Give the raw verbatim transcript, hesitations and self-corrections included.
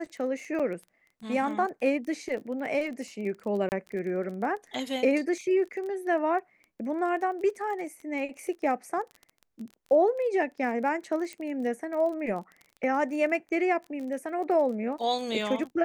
çalışıyoruz. Hı Bir hı. yandan ev dışı, bunu ev dışı yükü olarak görüyorum ben. Evet. Ev dışı yükümüz de var. E, Bunlardan bir tanesini eksik yapsan olmayacak yani. Ben çalışmayayım desen olmuyor. E hadi yemekleri yapmayayım desen o da olmuyor. E Olmuyor. çocuklar